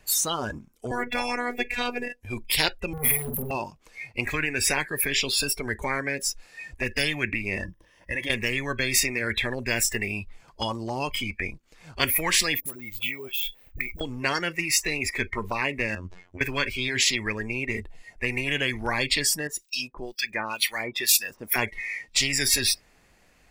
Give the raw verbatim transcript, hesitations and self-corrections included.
son or a daughter of the covenant who kept the law, including the sacrificial system requirements that they would be in. And again, they were basing their eternal destiny on law keeping. Unfortunately for these Jewish people, none of these things could provide them with what he or she really needed. They needed a righteousness equal to God's righteousness. In fact, Jesus is